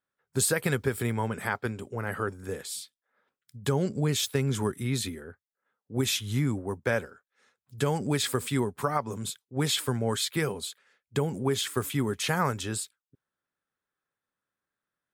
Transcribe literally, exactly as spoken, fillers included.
The second epiphany moment happened when I heard this. Don't wish things were easier. Wish you were better. Don't wish for fewer problems. Wish for more skills. Don't wish for fewer challenges.